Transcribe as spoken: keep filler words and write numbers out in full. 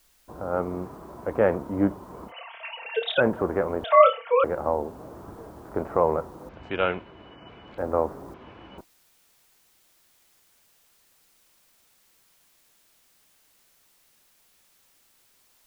Um, again, you essential to get on these to get hold, to control it. If you don't, end off.